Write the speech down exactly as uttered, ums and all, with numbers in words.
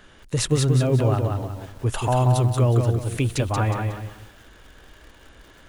This was a noble animal, with horns of gold and feet of iron.